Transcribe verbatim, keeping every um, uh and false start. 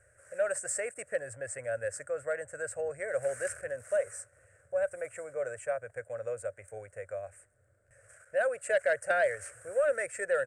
And notice the safety pin is missing on this. It goes right into this hole here to hold this pin in place. We'll have to make sure we go to the shop and pick one of those up before we take off. Now we check our tires. We want to make sure they're in